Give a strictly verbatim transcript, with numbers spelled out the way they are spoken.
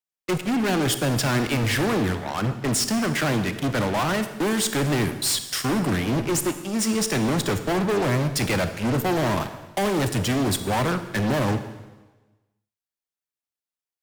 If you'd rather spend time enjoying your lawn instead of trying to keep it alive, here's good news. TruGreen is the easiest and most affordable way to get a beautiful lawn. All you have to do is water and mow